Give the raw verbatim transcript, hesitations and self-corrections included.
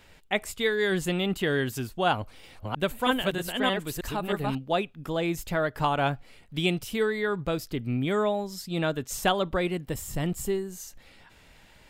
Exteriors and interiors as well. The front of the Strand was covered in white glazed terracotta. The interior boasted murals, you know, that celebrated the senses.